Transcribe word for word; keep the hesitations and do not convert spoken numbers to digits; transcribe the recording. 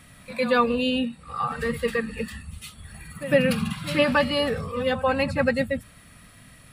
के जाऊंगी और ऐसे करके फिर छः बजे या पौने छः बजे फिर